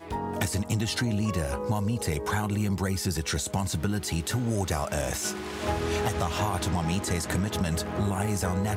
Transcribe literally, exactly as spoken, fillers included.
As an industry leader, Marmite proudly embraces its responsibility toward our Earth. At the heart of Marmite's commitment lies our natural